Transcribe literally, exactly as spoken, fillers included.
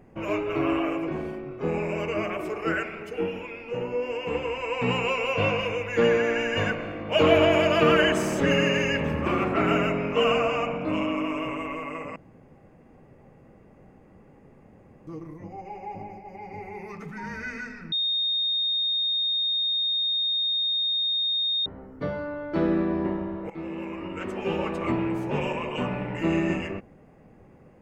Autumn fall on me.